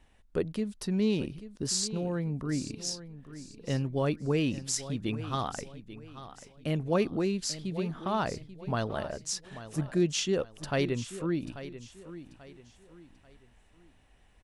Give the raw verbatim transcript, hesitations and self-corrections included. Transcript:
But give to me give the to snoring me breeze, snoring breeze, and white waves and heaving waves high, heaving high, and white waves and heaving white high, waves my lads, my the good ship tight and free.